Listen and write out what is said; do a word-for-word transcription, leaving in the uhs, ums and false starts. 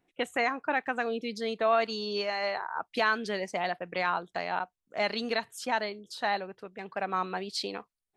che sei ancora a casa con i tuoi genitori eh, a piangere se hai la febbre alta e a, e a ringraziare il cielo che tu abbia ancora mamma vicino.